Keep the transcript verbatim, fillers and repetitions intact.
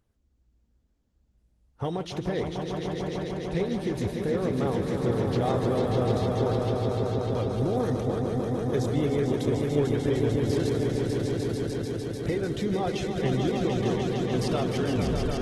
How much to pay? Paying gives a fair amount for the job well done is important, but more important is being able to afford to pay them consistently. Pay them too much and you don't do it and stop training.